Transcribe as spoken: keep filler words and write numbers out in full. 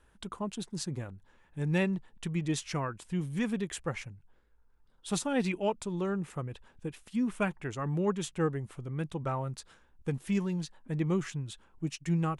to consciousness again, and then to be discharged through vivid expression. Society ought to learn from it that few factors are more disturbing for the mental balance than feelings and emotions which do not